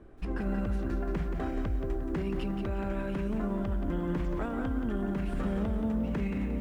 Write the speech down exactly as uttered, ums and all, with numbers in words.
Thinking about how you wanna run away from here.